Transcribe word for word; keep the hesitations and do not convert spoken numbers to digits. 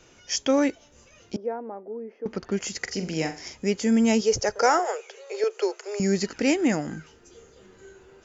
Что я могу еще подключить к тебе? Ведь у меня есть аккаунт YouTube Music Premium.